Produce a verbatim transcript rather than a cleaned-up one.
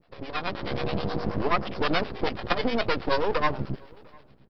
Watch the next exciting episode of